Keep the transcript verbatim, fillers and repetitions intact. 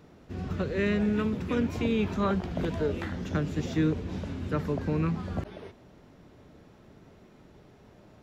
In number twenty, can't get the chance to shoot. Is that for a corner?